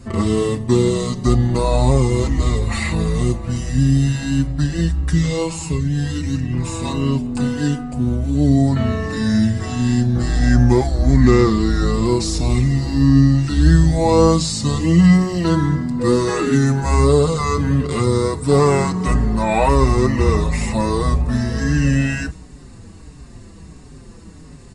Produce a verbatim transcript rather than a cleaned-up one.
أبدا على حبيبك خير الخلق كلهم مولاي صل وسلم دائما أبدا على حبيبك